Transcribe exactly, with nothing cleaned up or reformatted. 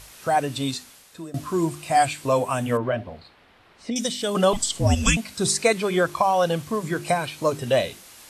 strategies to improve cash flow on your rentals. See the show notes for a link to schedule your call and improve your cash flow today.